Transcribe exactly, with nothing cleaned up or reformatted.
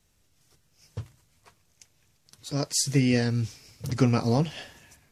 So that's the, um, the gunmetal on.